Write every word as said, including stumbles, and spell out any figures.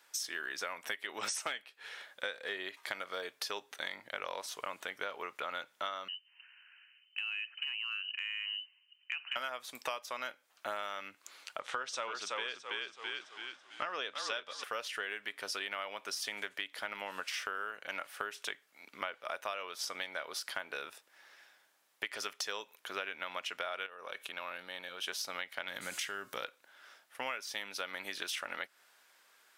series. I don't think it was like a, a kind of a tilt thing at all, so I don't think that would have done it. Um, and I have some thoughts on it. Um, at first I was first a bit, I was a bit, bit, bit, bit not really upset, not really but frustrated because, you know, I want the scene to be kind of more mature, and at first it, my, I thought it was something that was kind of because of tilt, because I didn't know much about it, or like, you know what I mean, it was just something kind of immature, but from what it seems, I mean, he's just trying to make